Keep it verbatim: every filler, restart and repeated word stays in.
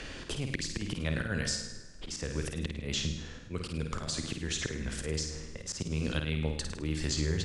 Can't be speaking in earnest, he said with indignation, looking the prosecutor straight in the face and seeming unable to believe his ears.